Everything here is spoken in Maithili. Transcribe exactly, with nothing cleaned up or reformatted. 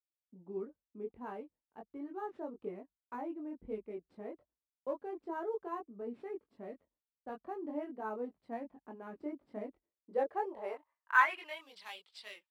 गुड़, मिठाई आ तिलबा सबके आगि में फेंकैत छथि, ओकर चारू कात बैसैत छथि, तखन धरि गाबैत छथि आ नाचैत छथि, जखन धरि आगि नहि मिझाइत छै।